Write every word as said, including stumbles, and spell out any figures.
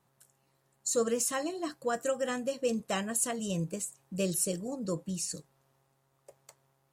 Sobresalen las cuatro grandes ventanas salientes del segundo piso.